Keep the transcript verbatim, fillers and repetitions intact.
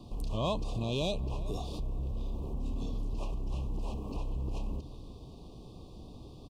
Oh, not yet.